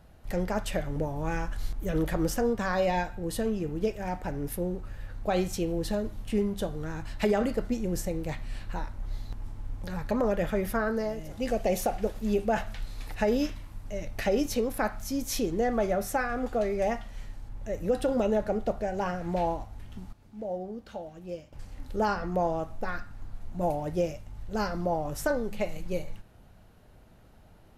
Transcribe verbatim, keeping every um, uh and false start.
更加祥和啊，人禽生態啊互相饒益啊，貧富貴賤互相尊重啊，係有呢個必要性嘅嚇。啊，咁我哋去翻咧呢個第十六頁啊，喺誒啟請法之前咧，咪有三句嘅。誒，如果中文有咁讀嘅，南無母陀耶，南無達摩耶，南無僧伽耶。